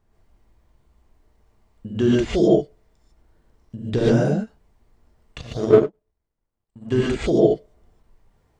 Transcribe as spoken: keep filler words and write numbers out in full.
de trop, de trop, de trop.